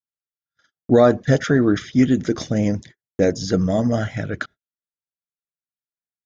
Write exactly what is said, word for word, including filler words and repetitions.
Rod Petrie refuted the claim that Zemmama had a